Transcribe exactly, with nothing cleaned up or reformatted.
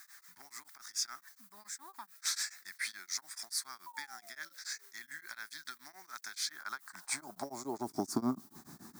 Bonjour Patricia. Bonjour. Et puis Jean-François Béringuel, élu à la ville de Mende, attaché à la culture. Bonjour Jean-François.